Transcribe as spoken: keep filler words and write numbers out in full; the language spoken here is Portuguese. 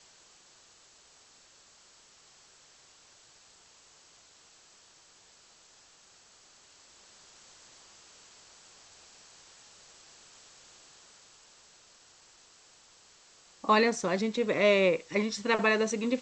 Olha só, a gente, é, a gente trabalha da seguinte